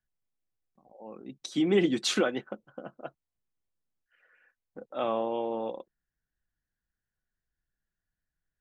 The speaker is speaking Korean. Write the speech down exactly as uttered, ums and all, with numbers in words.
어, 기밀 유출 아니야? 어,